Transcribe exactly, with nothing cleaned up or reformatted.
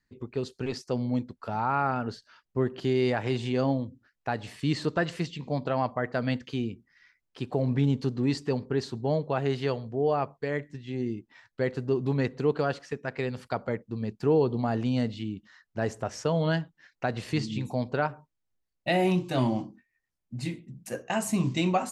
porque os preços estão muito caros, porque a região tá difícil, ou tá difícil de encontrar um apartamento que, que combine tudo isso, tem um preço bom, com a região boa, perto, de, perto do, do metrô, que eu acho que você tá querendo ficar perto do metrô, de uma linha de, da estação, né? Tá difícil de encontrar? É, então, de, assim, tem bastante.